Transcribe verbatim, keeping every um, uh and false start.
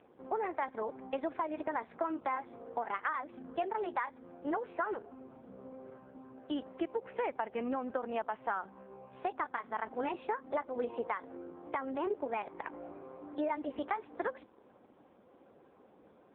Un altre truc és oferir-te descomptes o regals que en realitat no ho són. I què puc fer perquè no em torni a passar? Ser capaç de reconèixer la publicitat, també encoberta. Identificar els trucs